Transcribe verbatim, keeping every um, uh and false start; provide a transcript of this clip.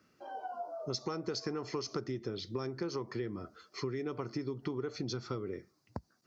Les plantes tenen flors petites, blanques o crema, florint a partir d'octubre fins a febrer.